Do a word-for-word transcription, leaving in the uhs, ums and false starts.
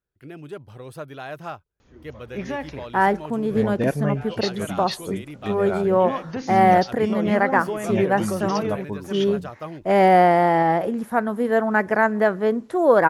ने मुझे भरोसा दिलाया था Alcuni di noi che sono più predisposti, io, eh, prendono i ragazzi, li vestono tutti, eh, e gli fanno vivere una grande avventura.